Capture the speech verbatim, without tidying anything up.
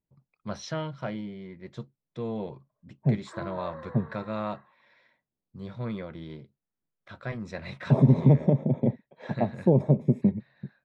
まあ、上海でちょっとびっはい。くりしたのは、物はい。価が日本より高いんじゃないかっていう。あ、そうなんですね。